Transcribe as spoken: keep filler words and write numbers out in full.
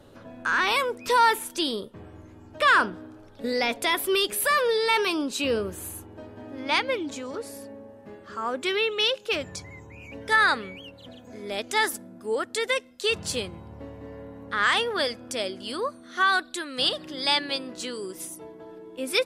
I am thirsty. Come, let us make some lemon juice. Lemon juice? How do we make it? Come, let us go to the kitchen. I will tell you how to make lemon juice. Is it